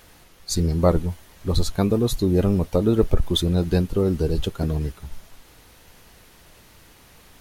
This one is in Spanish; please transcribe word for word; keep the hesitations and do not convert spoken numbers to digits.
Sin embargo, los escándalos tuvieron notables repercusiones dentro del derecho canónico.